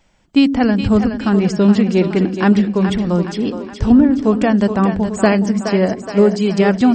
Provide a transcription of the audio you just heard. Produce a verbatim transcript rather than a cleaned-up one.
Di talan tholuk khani somri gergin amrik komchuk loji thomir thopchan da tangpo sarzik che loji jabjong